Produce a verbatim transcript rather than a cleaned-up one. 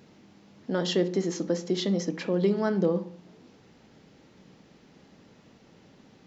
Not sure if this is superstition, it's a trolling one though.